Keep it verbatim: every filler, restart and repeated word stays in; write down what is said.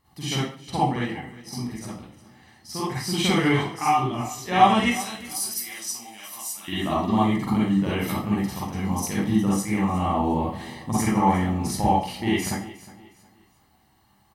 Du kör Tomb Raider som till exempel. Så, så kör du alla. Ja, men det är så många fastnar ibland. Man inte kommer vidare för att man inte fattar hur man ska vrida stenarna och man ska dra i en spak. Det är exakt